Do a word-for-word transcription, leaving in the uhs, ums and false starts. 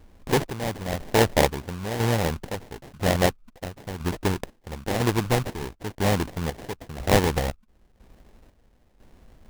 Just imagine our forefathers in Montreal, Texas, drawn up outside this gate, and a band of adventurers just landed from their ships in the harbor there.